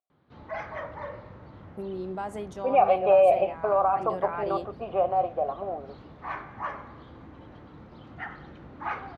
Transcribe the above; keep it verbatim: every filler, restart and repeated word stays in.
Quindi in base ai Quindi giorni, in avete base a- esplorato agli un pochino orari. tutti i generi della musica.